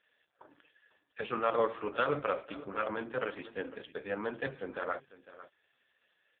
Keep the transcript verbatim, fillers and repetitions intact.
Es un árbol frutal particularmente resistente, especialmente frente a la